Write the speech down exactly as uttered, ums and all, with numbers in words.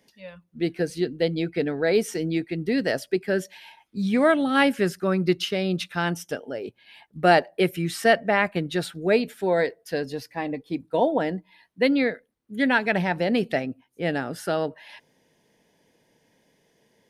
Yeah. Because you, then you can erase and you can do this, because your life is going to change constantly. But if you sit back and just wait for it to just kind of keep going, then you're you're not going to have anything, you know. So